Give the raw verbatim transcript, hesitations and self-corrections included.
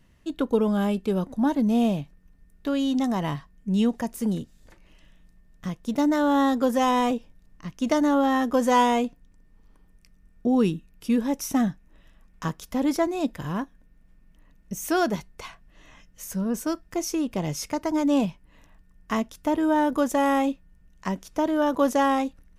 いいところが空いては困るね。と言いながら荷を担ぎ、空き棚はござい、空き棚はござい。おい、きゅうはちさん、空きたるじゃねえか。そうだった。そそっかしいから仕方がねえ。空きたるはござい、空きたるはござい。